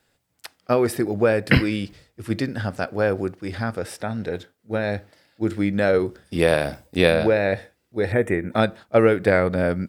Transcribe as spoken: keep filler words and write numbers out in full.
I always think, well, where do we, if we didn't have that, where would we have a standard? Where would we know yeah, yeah. where we're heading? I, I wrote down um,